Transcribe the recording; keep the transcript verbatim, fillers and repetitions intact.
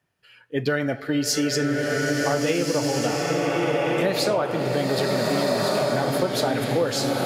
during the preseason, are they able to hold up? And if so, I think the Bengals are going to be in this game. Now, the flip side, of course,